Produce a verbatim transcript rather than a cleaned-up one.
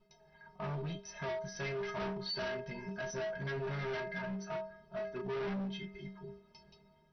Our wheats have the same tribal standing as an Ngurungaeta of the Wurundjeri people.